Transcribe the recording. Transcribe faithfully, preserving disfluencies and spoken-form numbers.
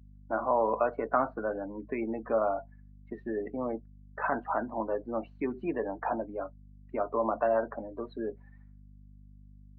然后而且当时的人对那个就是因为看传统的这种西游记的人看的比较比较多嘛，大家可能都是